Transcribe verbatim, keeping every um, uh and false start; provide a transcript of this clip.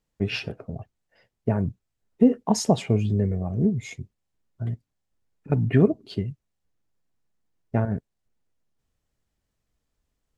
Bu iş yapıyorlar. Yani ve asla söz dinlemiyorlar biliyor musun? Hani ya diyorum ki yani